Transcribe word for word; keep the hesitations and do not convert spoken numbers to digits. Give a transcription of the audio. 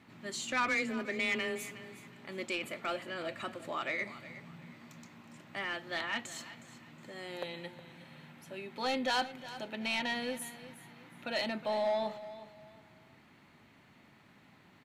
the strawberries and the bananas and the dates. I probably had another cup of water. So add that. Then, so you blend up the bananas, put it in a bowl,